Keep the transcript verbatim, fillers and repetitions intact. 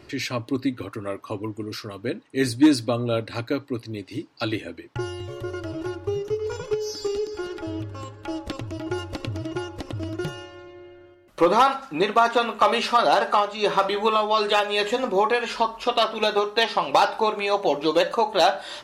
সাম্প্রতিক ঘটনার খবরগুলো শোনাবেন এসবিএস বাংলা ঢাকা প্রতিনিধি আলী হাবিব। প্রধান নির্বাচন কমিশনার কাজী হাবিবুল আউয়াল জানিয়েছেন, ভোটের স্বচ্ছতা তুলে ধরতে সংবাদকর্মী ও পর্যবেক্ষকরা